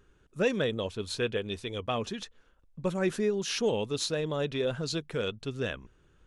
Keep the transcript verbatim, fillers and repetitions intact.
They may not have said anything about it, but I feel sure the same idea has occurred to them.